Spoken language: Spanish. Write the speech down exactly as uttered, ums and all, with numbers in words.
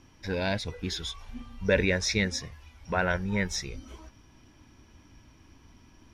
Ciudades o pisos: Berriasiense, Vallaniense.